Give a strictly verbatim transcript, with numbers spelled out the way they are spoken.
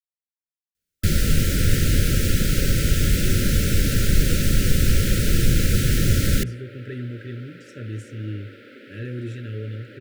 Eu comprei uma, eu queria muito saber se ela é original ou não.